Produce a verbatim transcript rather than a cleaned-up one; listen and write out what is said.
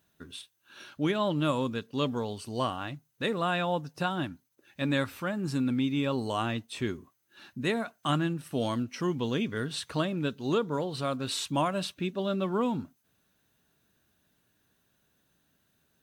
We all know that liberals lie. They lie all the time. And their friends in the media lie too. Their uninformed true believers claim that liberals are the smartest people in the room.